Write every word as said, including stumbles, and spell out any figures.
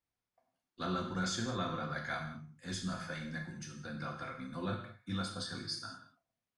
L'elaboració de l'arbre de camp és una feina conjunta entre el terminòleg i l'especialista.